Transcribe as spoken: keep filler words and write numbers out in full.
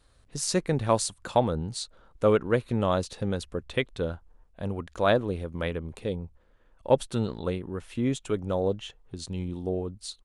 His second House of Commons, though it recognised him as protector and would gladly have made him king, obstinately refused to acknowledge his new lords.